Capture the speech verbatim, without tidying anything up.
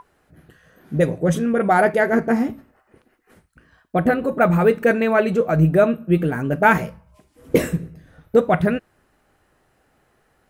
देखो question number बारह क्या कहता है, पठन को प्रभावित करने वाली जो अधिगम विकलांगता है तो पठन